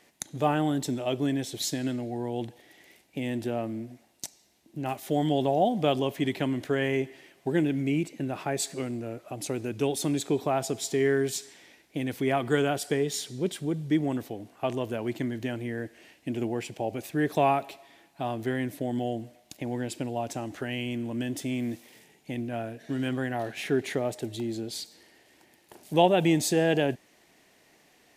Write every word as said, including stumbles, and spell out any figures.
violence and the ugliness of sin in the world. And um, not formal at all, but I'd love for you to come and pray. We're going to meet in the high school, in the I'm sorry, the adult Sunday school class upstairs. And if we outgrow that space, which would be wonderful, I'd love that. We can move down here into the worship hall. But three o'clock, um, very informal, and we're going to spend a lot of time praying, lamenting, and uh, remembering our sure trust of Jesus. With all that being said, uh,